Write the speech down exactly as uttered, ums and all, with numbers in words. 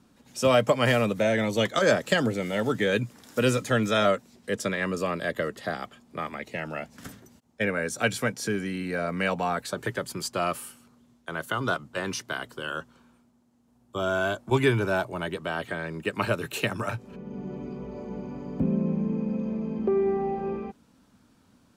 So I put my hand on the bag and I was like, oh yeah, camera's in there, we're good. But as it turns out, it's an Amazon Echo Tap, not my camera. Anyways, I just went to the uh, mailbox, I picked up some stuff, and I found that bench back there. But we'll get into that when I get back and get my other camera.